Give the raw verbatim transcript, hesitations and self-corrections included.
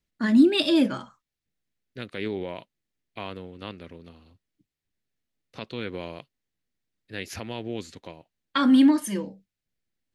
アニメ映画。なんか要は、あの、なんだろうな。例えば、何、サマーウォーズとか、あ、見ますよ。